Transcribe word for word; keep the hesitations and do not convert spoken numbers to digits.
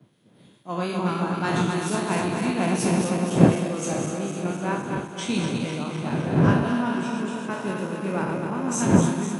آقای محمد مجیدرضا حریفی رئیس اتاق مشاوره بازرگانی ایران و چین اعلام کردند. الان هم ایشون خط ارتباطی برقرار هستند.